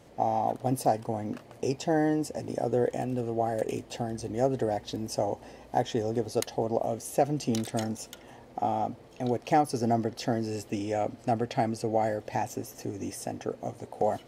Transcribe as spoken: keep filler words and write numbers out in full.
uh, one side going eight turns and the other end of the wire eight turns in the other direction. So actually it'll give us a total of seventeen turns. Um, and what counts as a number of turns is the uh, number of times the wire passes through the center of the core.